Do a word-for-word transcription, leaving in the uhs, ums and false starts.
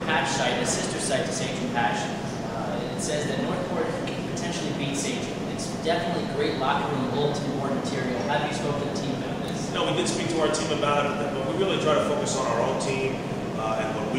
Patch site, a sister site to Saint Jude Patch. Uh, it says that Northport can potentially beat Saint Jude. It's definitely great locker room bulletin board material. Have you spoken to the team about this? No, we did speak to our team about it, but we really try to focus on our own team uh, and what we